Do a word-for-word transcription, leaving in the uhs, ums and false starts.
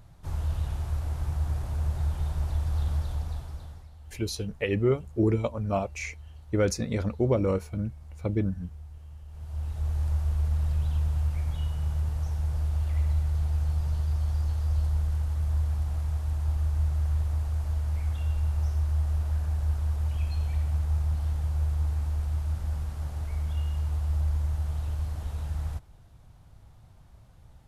Die Flüsse Elbe, Oder und March jeweils in ihren Oberläufen verbinden.